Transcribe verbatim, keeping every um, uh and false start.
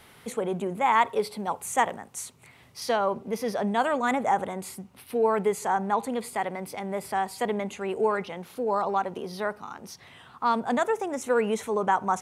The easiest way to do that is to melt sediments. So this is another line of evidence for this uh, melting of sediments and this uh, sedimentary origin for a lot of these zircons. Um, another thing that's very useful about musky